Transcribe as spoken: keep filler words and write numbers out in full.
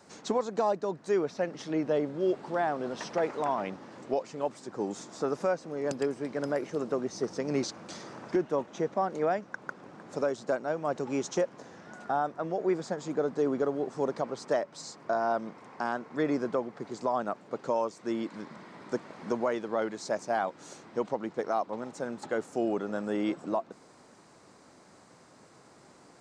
So what does a guide dog do? Essentially, they walk around in a straight line, watching obstacles. So the first thing we're going to do is we're going to make sure the dog is sitting, and he's good dog, Chip, aren't you, eh? For those who don't know, my doggy is Chip. Um, and what we've essentially got to do, we've got to walk forward a couple of steps, um, and really the dog will pick his line up because the, the The, the way the road is set out, he'll probably pick that up. I'm going to tell him to go forward, and then the